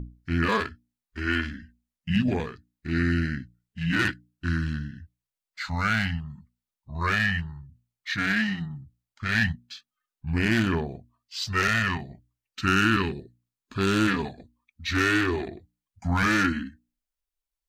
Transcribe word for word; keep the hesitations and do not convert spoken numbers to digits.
A I, A, E Y, A, E A, A. Train, rain, chain, paint, mail, snail, tail, pale, jail, gray.